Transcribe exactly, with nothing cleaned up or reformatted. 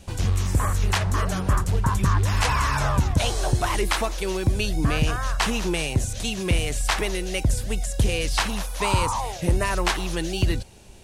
Ain't nobody fucking with me, man. He man, ski man, spending next week's cash. He fast, and I don't even need a